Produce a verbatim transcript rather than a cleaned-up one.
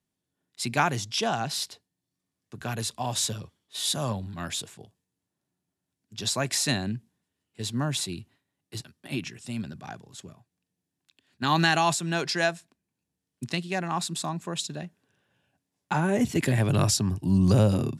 See, God is just, but God is also so merciful. Just like sin, his mercy is a major theme in the Bible as well. Now, on that awesome note, Trev, you think you got an awesome song for us today? I think I have an awesome love